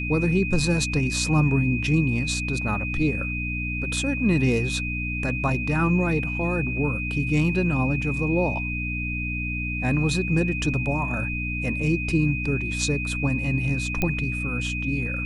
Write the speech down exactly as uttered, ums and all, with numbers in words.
Whether he possessed a slumbering genius does not appear, but certain it is that by downright hard work he gained a knowledge of the law, and was admitted to the bar in eighteen thirty-six when in his twenty-first year.